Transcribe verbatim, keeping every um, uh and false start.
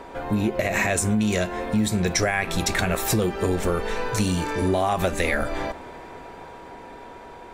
We it has Mia using the drag key to kind of float over the lava there.